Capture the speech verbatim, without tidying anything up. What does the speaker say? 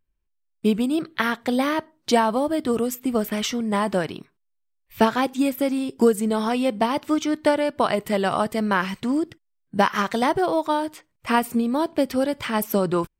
میبینیم اغلب جواب درستی واسهشون نداریم. فقط یه سری گزینه‌های بد وجود داره با اطلاعات محدود و اغلب اوقات تصمیمات به طور تصادف